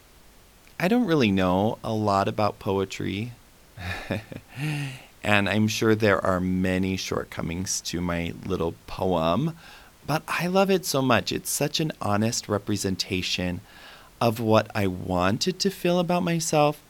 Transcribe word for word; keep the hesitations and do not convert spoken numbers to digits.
I don't really know a lot about poetry, and I'm sure there are many shortcomings to my little poem, but I love it so much. It's such an honest representation of what I wanted to feel about myself,